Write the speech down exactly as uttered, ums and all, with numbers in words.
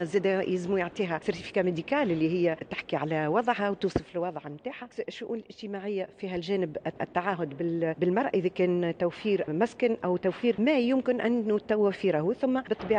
زاد يلزموا يعطيها سيرتيفيكا ميديكال اللي هي تحكي على وضعها وتوصف الوضع نتاعها. الشؤون الاجتماعيه فيها الجانب التعهد بالمرأة اذا كان توفير مسكن او توفير ما يمكن ان توفيره، ثم بالطبيعه